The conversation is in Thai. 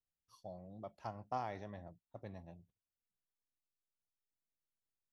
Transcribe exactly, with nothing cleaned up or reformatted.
ของแบบทางใต้ใช่ไหมครับถ้าเป็นอย่างนั้น